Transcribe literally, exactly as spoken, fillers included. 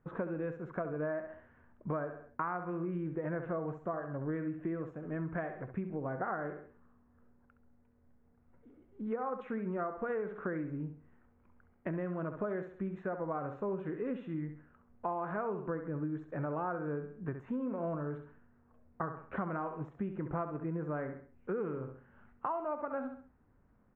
It's because of this, it's because of that. But I believe the N F L was starting to really feel some impact of people like, all right, y'all treating y'all players crazy, and then when a player speaks up about a social issue, all hell's breaking loose, and a lot of the, the team owners are coming out and speaking publicly, and it's like, ugh. I don't know if I